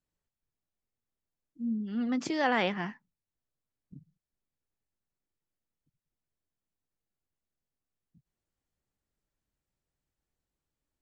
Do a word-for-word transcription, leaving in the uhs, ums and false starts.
อืมมันชื่ออะไรคะ